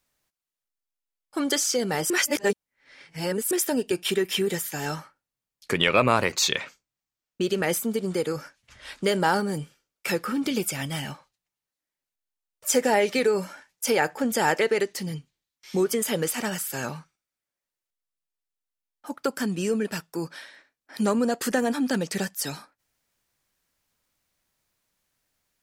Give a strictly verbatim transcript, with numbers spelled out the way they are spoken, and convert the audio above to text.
홈즈 씨의 말씀하실 때 엠스성 있게 귀를 기울였어요. 그녀가 말했지. 미리 말씀드린 대로 내 마음은 결코 흔들리지 않아요. 제가 알기로 제 약혼자 아델베르트는 모진 삶을 살아왔어요. 혹독한 미움을 받고 너무나 부당한 험담을 들었죠.